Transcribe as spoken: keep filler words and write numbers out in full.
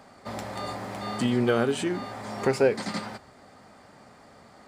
Do you know how to shoot? Press X.